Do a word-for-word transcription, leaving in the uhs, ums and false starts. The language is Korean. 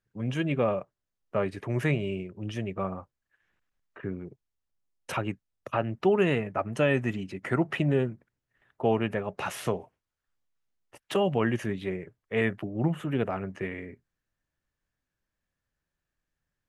운준이가, 나 이제 동생이 운준이가 그 자기 반 또래 남자애들이 이제 괴롭히는 거를 내가 봤어. 저 멀리서 이제 애 뭐 울음소리가 나는데